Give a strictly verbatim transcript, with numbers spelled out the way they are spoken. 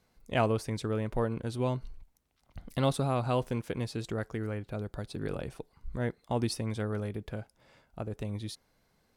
yeah, all those things are really important as well. And also how health and fitness is directly related to other parts of your life, right? All these things are related to other things. You